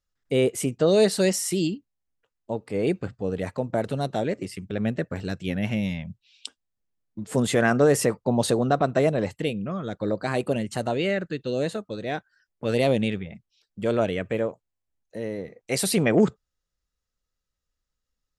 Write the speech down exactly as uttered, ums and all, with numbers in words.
Eh, si todo eso es sí, ok, pues podrías comprarte una tablet y simplemente pues la tienes en funcionando de se- como segunda pantalla en el stream, ¿no? La colocas ahí con el chat abierto y todo eso, podría, podría venir bien. Yo lo haría, pero eh, eso sí me gusta.